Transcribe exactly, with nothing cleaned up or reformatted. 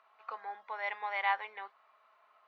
como un poder moderado y neutral.